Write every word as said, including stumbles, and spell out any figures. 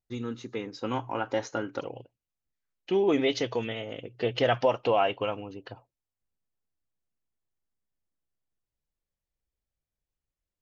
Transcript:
non ci penso, no? Ho la testa altrove. Tu invece come, che, che rapporto hai con la musica?